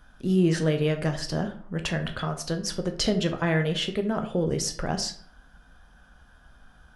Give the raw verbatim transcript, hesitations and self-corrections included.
"Ease, Lady Augusta," returned Constance, with a tinge of irony she could not wholly suppress.